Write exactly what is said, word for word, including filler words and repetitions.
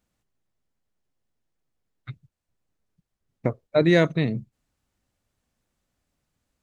कब बता दिया आपने?